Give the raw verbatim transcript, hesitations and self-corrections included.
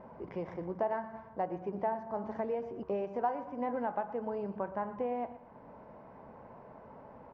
que ejecutarán las distintas concejalías. Eh, se va a destinar una parte muy importante